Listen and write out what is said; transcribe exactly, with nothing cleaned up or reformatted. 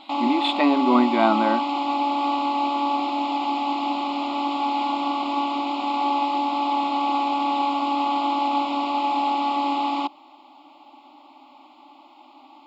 Can you stand going down there?